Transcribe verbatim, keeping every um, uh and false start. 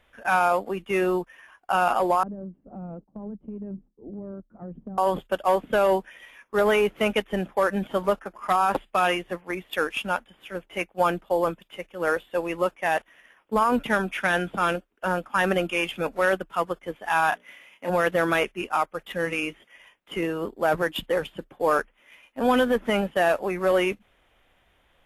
Uh, we do uh, a lot of uh, qualitative work ourselves, but also really think it's important to look across bodies of research, not to sort of take one poll in particular. So we look at long-term trends on, on climate engagement, where the public is at, and where there might be opportunities to leverage their support. And one of the things that we really